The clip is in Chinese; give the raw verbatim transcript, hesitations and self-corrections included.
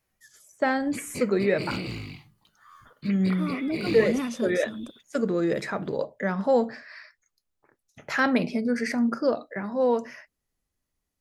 三四个月吧。嗯，那跟国内还是很像的，四个多月差不多。然后他每天就是上课，然后